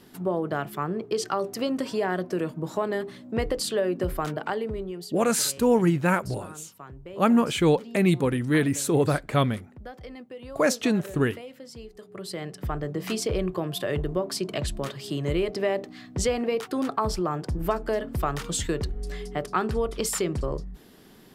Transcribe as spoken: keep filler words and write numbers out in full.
bouw daarvan is al twintig jaar terug begonnen met het sluiten van de aluminium. What a story that was. I'm not sure anybody really saw that coming. Question three. vijfenzeventig procent van de deviezeninkomsten uit de bauxietexport gegenereerd werd, zijn wij toen als land wakker van geschud. Het antwoord is simpel.